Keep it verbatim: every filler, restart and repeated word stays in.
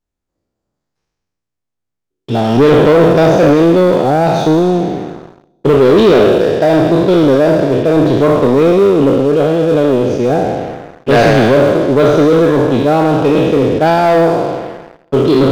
La mayoría de los jóvenes están saliendo a su propia vida. Están justo en la edad que están entre cuarto medio y los primeros años de la universidad. Entonces igual, igual se vuelve complicado mantenerse en el estado, porque